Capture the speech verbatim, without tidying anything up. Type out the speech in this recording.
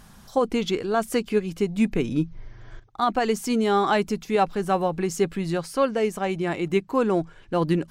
protéger la sécurité du pays. Un Palestinien a été tué après avoir blessé plusieurs soldats israéliens et des colons lors d'une